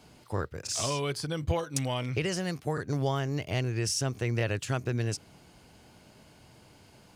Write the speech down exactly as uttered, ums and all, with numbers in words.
corpus. Oh, it's an important one. It is an important one, and it is something that a Trump administration